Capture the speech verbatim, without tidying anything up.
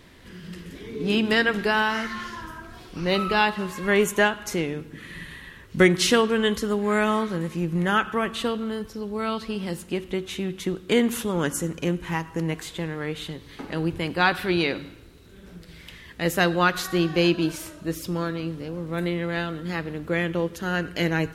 Ye men of God, men God has raised up to bring children into the world. And if you've not brought children into the world, he has gifted you to influence and impact the next generation. And we thank God for you. As I watched the babies this morning, they were running around and having a grand old time. And I